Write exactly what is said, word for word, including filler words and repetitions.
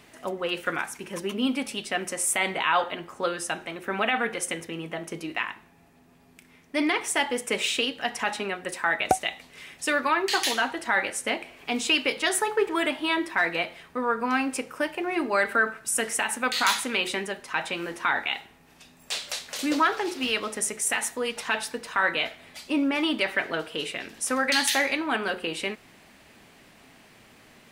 away from us, because we need to teach them to send out and close something from whatever distance we need them to do that. The next step is to shape a touching of the target stick. So we're going to hold out the target stick and shape it just like we would a hand target, where we're going to click and reward for successive approximations of touching the target. We want them to be able to successfully touch the target in many different locations. So we're going to start in one location.